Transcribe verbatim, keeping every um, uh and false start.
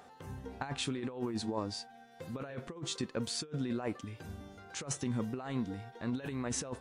Actually, it always was, but I approached it absurdly lightly, trusting her blindly and letting myself